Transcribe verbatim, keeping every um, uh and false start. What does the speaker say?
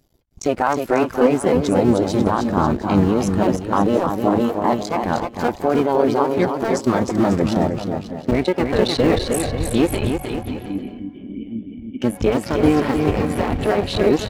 Take our free quiz at join motion dot com and use code audio forty at checkout for forty dollars off your first month's membership. Where'd you get those shoes? Easy. Because D S W has the exact right shoes